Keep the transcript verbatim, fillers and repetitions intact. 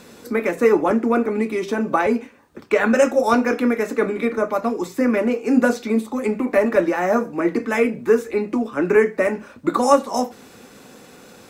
मैं कैसे one two one communication bye कैमरे को ऑन करके मैं कैसे कम्युनिकेट कर पाता हूं, उससे मैंने इन दस स्ट्रीम्स को इनटू टेन कर लिया है। I have multiplied this into hundred ten because of